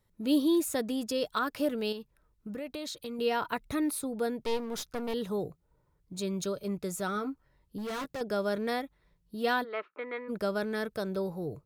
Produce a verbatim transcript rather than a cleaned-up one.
वीहीं सदी जे आख़िर में, ब्रिटिश इंडिया अठनि सूबनि ते मुश्तमिल हो, जिनि जो इंतिज़ामु या त गवर्नर या लेफ्टिनेंट गवर्नर कंदो हो।